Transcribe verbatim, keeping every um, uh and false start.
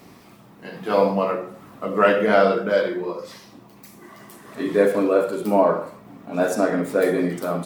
and tell them what a, a great guy their daddy was. He definitely left his mark, and that's not going to fade anytime